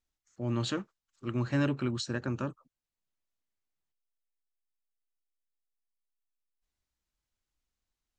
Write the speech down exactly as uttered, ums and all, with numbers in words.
o no sé, algún género que le gustaría cantar.